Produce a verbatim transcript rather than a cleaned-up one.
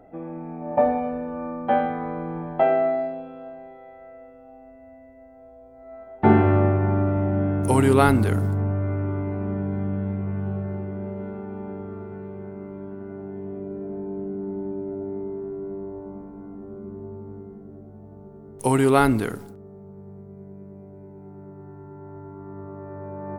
Audiolander. Audiolander.